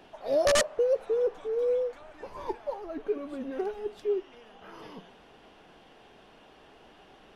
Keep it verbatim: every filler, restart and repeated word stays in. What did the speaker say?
Oh, that could have been your hat trick.